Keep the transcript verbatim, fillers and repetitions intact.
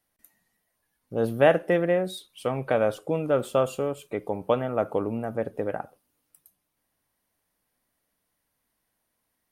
Les vèrtebres són cadascun dels ossos que componen la columna vertebral.